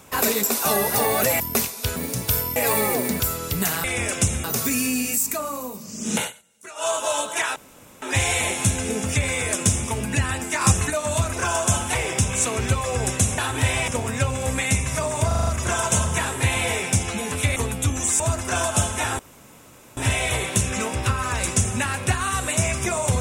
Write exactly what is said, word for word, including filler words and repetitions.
Avisco, provócame, mujer con blanca flor, provoque, solo dame con lo mejor, provócame, mujer con tu sol, provócame, no hay nada mejor.